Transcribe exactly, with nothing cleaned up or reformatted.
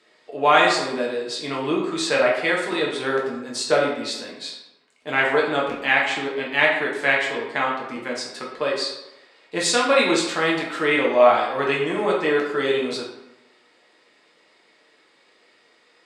wisely, that is. You know, Luke, who said, I carefully observed and, and studied these things, and I've written up an, actual, an accurate factual account of the events that took place. If somebody was trying to create a lie, or they knew what they were creating was a